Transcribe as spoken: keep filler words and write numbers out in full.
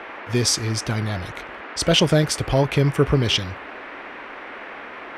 This is Dynamic. Special thanks to Paul Kim for permission.